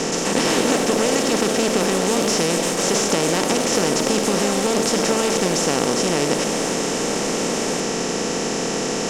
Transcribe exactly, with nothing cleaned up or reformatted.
But we're looking for people who want to sustain that excellence, people who want to drive themselves, you know,